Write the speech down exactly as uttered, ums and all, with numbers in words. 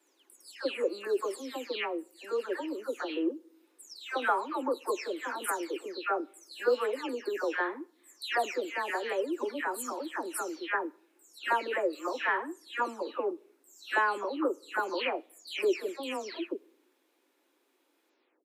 Thực hiện mười cuộc thanh tra chuyên ngành đối với các lĩnh vực quản lý. Trong đó có một cuộc kiểm tra an toàn vệ sinh thực phẩm đối với hai mươi tư tàu cá. Đoàn kiểm tra đã lấy bốn mươi tám mẫu sản phẩm thủy sản, ba mươi bảy mẫu cá, năm mẫu tôm, ba mẫu mực, ba mẫu ghẹ để kiểm tra nhanh các thực